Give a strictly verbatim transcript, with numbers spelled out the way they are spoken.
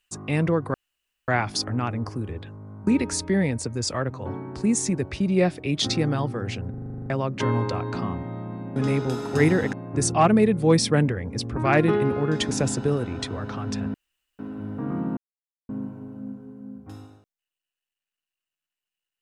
and or graphs are not included. For complete experience of this article, please see the P D F H T M L version dialogue journal dot com. To enable greater, this automated voice rendering is provided in order to accessibility to our content.